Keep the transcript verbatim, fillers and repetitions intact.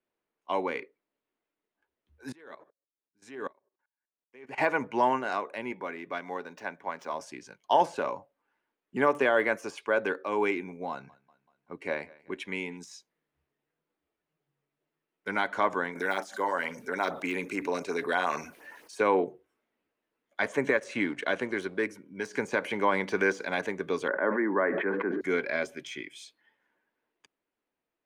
Oh, wait. zero. zero. They haven't blown out anybody by more than ten points all season. Also, you know what they are against the spread? They're oh eight and one. Okay, which means they're not covering, they're not scoring, they're not beating people into the ground. So I think that's huge. I think there's a big misconception going into this, and I think the Bills are every right just as good as the Chiefs.